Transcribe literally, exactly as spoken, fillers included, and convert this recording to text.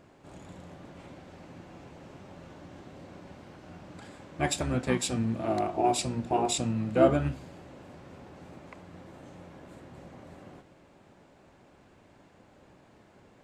Next I'm going to take some uh, Awesome Possum dubbin.